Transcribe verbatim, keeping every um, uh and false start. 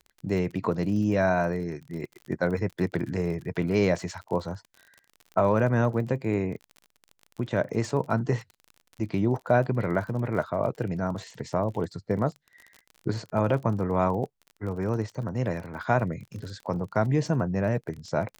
de piconería, de, de, de tal vez de, pe- pe- de- de peleas y esas cosas. Ahora me he dado cuenta que, pucha, eso antes de que yo buscaba que me relaje, no me relajaba, terminaba más estresado por estos temas. Entonces ahora cuando lo hago, lo veo de esta manera, de relajarme. Entonces cuando cambio esa manera de pensar,